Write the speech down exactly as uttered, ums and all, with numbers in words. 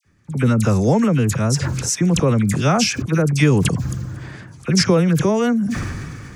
בין הדרום למרכז, לשים אותו על המגרש ולאתגר אותו. אבל אם שואלים את אורן,